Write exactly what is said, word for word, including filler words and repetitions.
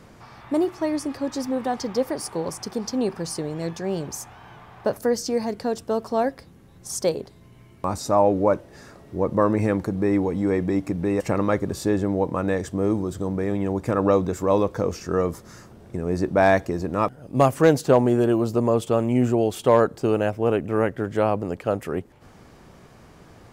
Many players and coaches moved on to different schools to continue pursuing their dreams. But first-year head coach Bill Clark stayed. I saw what what Birmingham could be, what U A B could be. Trying to make a decision what my next move was going to be. And, you know, we kind of rode this roller coaster of, you know, is it back, is it not? My friends tell me that it was the most unusual start to an athletic director job in the country.